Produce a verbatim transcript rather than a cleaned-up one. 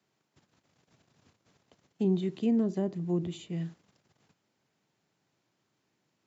индюки назад в будущее